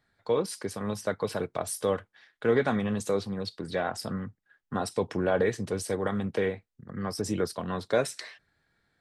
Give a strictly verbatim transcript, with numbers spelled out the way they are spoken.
tacos, que son los tacos al pastor. Creo que también en Estados Unidos pues ya son más populares, entonces seguramente, no sé si los conozcas.